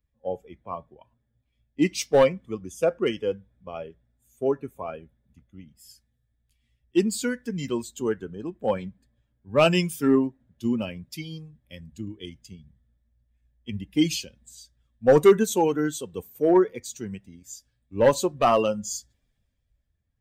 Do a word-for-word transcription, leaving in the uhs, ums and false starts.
of a pagua. Each point will be separated by forty-five degrees. Insert the needles toward the middle point, running through D nineteen and D eighteen. Indications: motor disorders of the four extremities, loss of balance,